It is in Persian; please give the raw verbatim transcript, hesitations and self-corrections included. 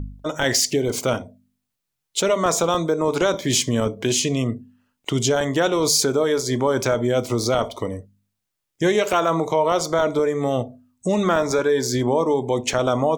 عکس گرفتن. چرا مثلا به ندرت پیش میاد بشینیم تو جنگل و صدای زیبای طبیعت رو ضبط کنیم، یا یه قلم و کاغذ برداریم و اون منظره زیبا رو با کلمات